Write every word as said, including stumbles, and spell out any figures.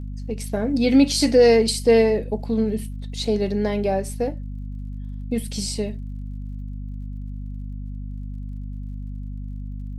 seksen. yirmi kişi de işte okulun üst şeylerinden gelse. yüz kişi.